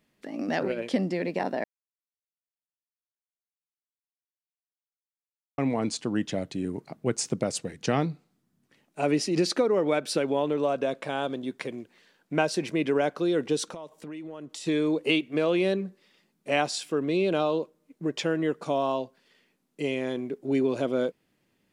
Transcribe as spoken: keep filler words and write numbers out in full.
thing that right. we can do together. John wants to reach out to you. What's the best way? John? Obviously, just go to our website, wallner law dot com, and you can message me directly or just call three one two, eight million, ask for me, and I'll return your call, and we will have a